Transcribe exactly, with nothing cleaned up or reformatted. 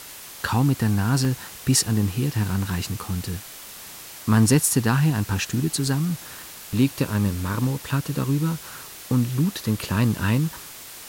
kaum mit der Nase bis an den Herd heranreichen konnte. Man setzte daher ein paar Stühle zusammen, legte eine Marmorplatte darüber und lud den Kleinen ein,